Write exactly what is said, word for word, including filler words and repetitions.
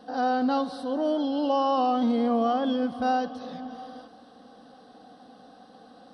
نصر الله والفتح